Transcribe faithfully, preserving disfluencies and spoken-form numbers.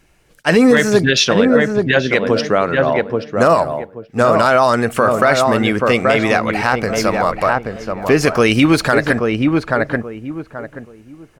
I think this great is a, I think this is a, he doesn't get pushed around at all. Get pushed around no, at all. no, no, not at all. And for no, a freshman, you would think maybe that would happen somewhat, but physically, he was kind of, he was kind of, he was kind of.